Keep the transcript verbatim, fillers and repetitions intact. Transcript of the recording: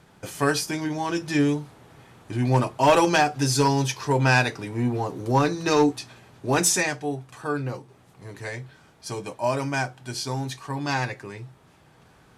the first thing we want to do is we want to auto map the zones chromatically. We want one note, one sample per note. Okay, so the auto map the zones chromatically.